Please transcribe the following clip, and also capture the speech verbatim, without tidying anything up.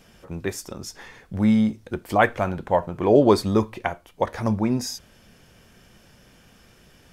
distance, we, the flight planning department, will always look at what kind of winds